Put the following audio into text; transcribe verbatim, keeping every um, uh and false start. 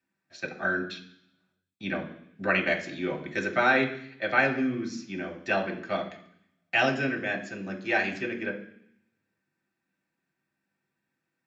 that aren't, you know, running backs that you own. Because if I if I lose, you know, Dalvin Cook, Alexander Mattison, like, yeah, he's gonna get